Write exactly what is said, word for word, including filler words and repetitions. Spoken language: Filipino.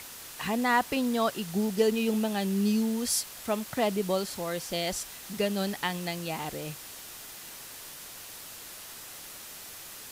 hanapin nyo, i-google nyo yung mga news from credible sources. Ganon ang nangyari.